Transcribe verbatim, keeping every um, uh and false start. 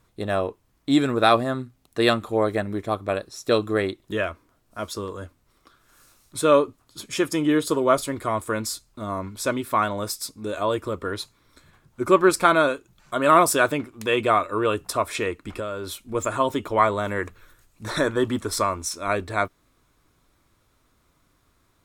you know, even without him, the young core, again, we were talking about it, still great. Yeah, absolutely. So, shifting gears to the Western Conference, um, semifinalists, the L A Clippers. The Clippers kind of, I mean, honestly, I think they got a really tough shake because with a healthy Kawhi Leonard, they beat the Suns. I'd have